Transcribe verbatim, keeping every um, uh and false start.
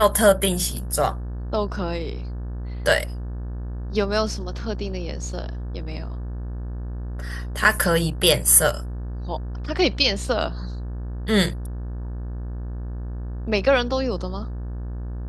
有特定形状都可以。对，有没有什么特定的颜色？也没有。它可以变色。哦，它可以变色。嗯。每个人都有的吗？